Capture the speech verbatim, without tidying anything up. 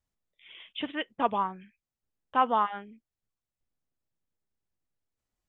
شفت؟ طبعا. طبعا.